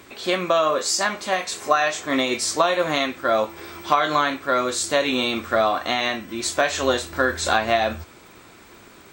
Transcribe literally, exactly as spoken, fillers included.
Akimbo, Semtex, Flash Grenade, Sleight of Hand Pro, Hardline Pro, Steady Aim Pro, and the specialist perks I have